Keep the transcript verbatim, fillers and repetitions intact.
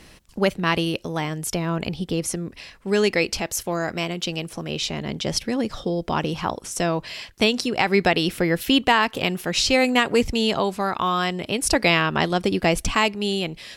with Matty Lansdowne, and he gave some really great tips for managing inflammation and just really whole body health. So thank you everybody for your feedback and for sharing that with me over on Instagram. I love that you guys tag me and